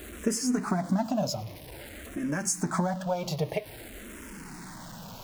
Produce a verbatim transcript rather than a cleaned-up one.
This is the correct mechanism. And that's the correct way to depict